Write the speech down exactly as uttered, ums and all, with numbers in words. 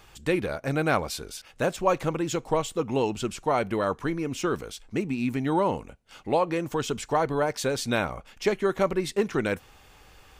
data, and analysis. That's why companies across the globe subscribe to our premium service, maybe even your own. Log in for subscriber access now. Check your company's intranet